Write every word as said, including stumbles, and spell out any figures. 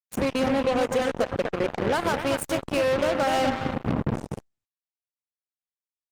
Video में बहुत जल्द, तब तक के लिए अल्लाह हाफिज, टेक केयर, बाय बाय।